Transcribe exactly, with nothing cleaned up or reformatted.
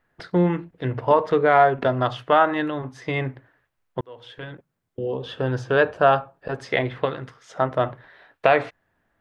tun, in Portugal, dann nach Spanien umziehen und auch schön, so schönes Wetter. Hört sich eigentlich voll interessant an. Darf ich